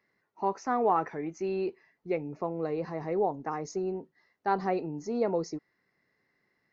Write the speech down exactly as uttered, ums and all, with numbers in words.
學生話佢知迎鳳里係喺黃大仙，但係唔知有冇小